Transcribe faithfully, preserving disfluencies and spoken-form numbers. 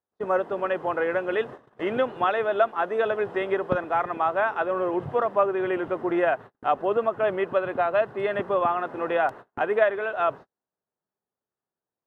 மருத்துவமனை போன்ற இடங்களில் இன்னும் மழை வெள்ளம் அதிக அளவில் தேங்கியிருப்பதன் காரணமாக அதனுடைய உட்புற பகுதிகளில் இருக்கக்கூடிய பொதுமக்களை மீட்பதற்காக தீயணைப்பு வாகனத்தினுடைய அதிகாரிகள்